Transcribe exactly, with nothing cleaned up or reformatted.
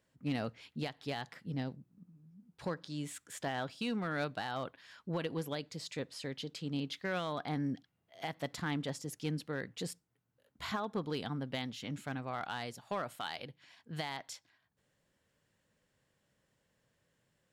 you know, yuck, yuck, you know, Porky's style humor about what it was like to strip search a teenage girl. And at the time, Justice Ginsburg just palpably on the bench in front of our eyes, horrified that